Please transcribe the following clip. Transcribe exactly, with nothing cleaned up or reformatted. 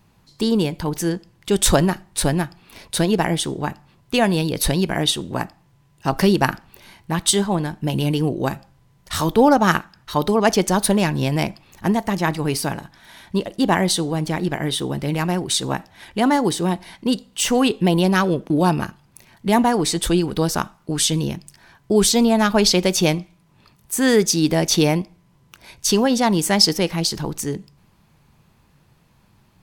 第一年投资就存啊存啊存一百二十五万，第二年也存一百二十五万，好，可以吧？然后之后呢，每年领五万，好多了吧？好多了吧，而且只要存两年呢，啊，那大家就会算了。你一百二十五万加一百二十五万等于两百五十万，两百五十万你除以每年拿五五万嘛，两百五十除以五多少？五十年，五十年拿回谁的钱？自己的钱。请问一下，你三十岁开始投资，